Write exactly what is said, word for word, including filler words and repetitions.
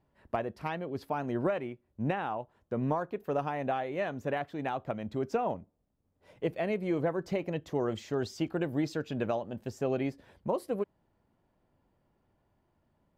By the time it was finally ready, now the market for the high-end I E Ms had actually now come into its own. If any of you have ever taken a tour of Shure's secretive research and development facilities, most of which